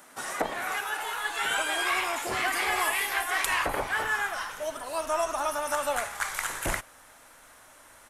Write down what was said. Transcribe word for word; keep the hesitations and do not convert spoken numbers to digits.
老不打，老不打，老不打，老不打，老不打。